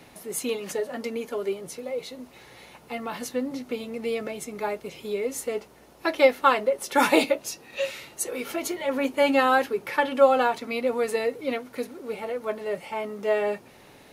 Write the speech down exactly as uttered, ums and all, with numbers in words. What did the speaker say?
the ceiling, so it's underneath all the insulation. And my husband, being the amazing guy that he is, said, okay, fine, let's try it. So we fitted everything out, we cut it all out. I mean, it was a, you know, because we had one of those hand uh,